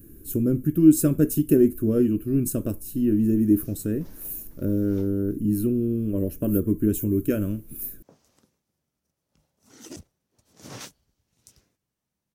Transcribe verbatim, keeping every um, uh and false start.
Ils sont même plutôt sympathiques avec toi, ils ont toujours une sympathie vis-à-vis des Français. Euh, ils ont... Alors je parle de la population locale, hein.